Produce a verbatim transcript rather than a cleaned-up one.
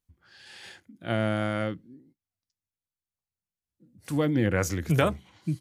А, това ми е разликата. Да.